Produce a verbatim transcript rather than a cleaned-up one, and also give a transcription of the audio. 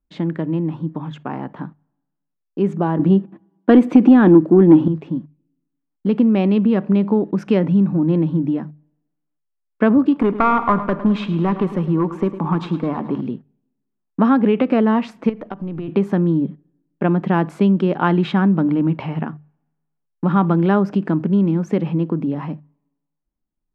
दर्शन करने नहीं पहुंच पाया था। इस बार भी परिस्थितियां अनुकूल नहीं थीं, लेकिन मैंने भी अपने को उसके अधीन होने नहीं दिया। प्रभु की कृपा और पत्नी शीला के सहयोग से पहुंच ही गया दिल्ली। वहां ग्रेटर कैलाश स्थित अपने बेटे समीर प्रमथराज सिंह के आलीशान बंगले में ठहरा। वहां बंगला उसकी कंपनी ने उसे रहने को दिया है।